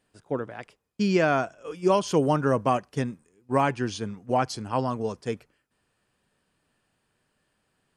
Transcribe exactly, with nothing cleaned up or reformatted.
the quarterback. He, uh, you also wonder about can Rodgers and Watson, how long will it take